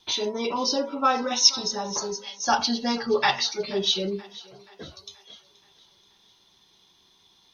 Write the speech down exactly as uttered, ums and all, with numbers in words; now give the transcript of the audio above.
They also provide rescue services such as vehicle extrication.